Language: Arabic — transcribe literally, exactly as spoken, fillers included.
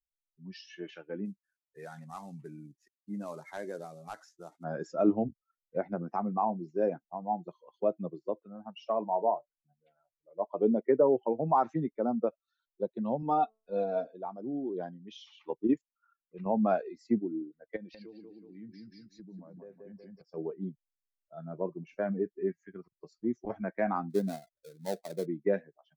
ومش شغالين يعني معاهم بالسكينه ولا حاجه، ده على العكس، ده احنا اسالهم احنا بنتعامل معاهم ازاي، يعني بنتعامل معاهم زي اخواتنا بالظبط، ان احنا بنشتغل مع بعض يعني، العلاقه بيننا كده وهم عارفين الكلام ده. لكن هم آه، اللي عملوه يعني مش لطيف، ان هم يسيبوا مكان الشغل ويمشوا، يسيبوا المعدات ويمشوا كسواقين. انا برضو مش فاهم ايه ايه فكره التصريف، واحنا كان عندنا الموقع ده بيجهز عشان